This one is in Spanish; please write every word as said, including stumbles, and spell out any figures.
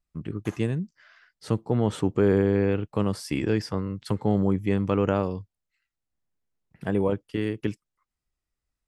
públicos que tienen son como súper conocidos y son, son como muy bien valorados. Al igual que, que el...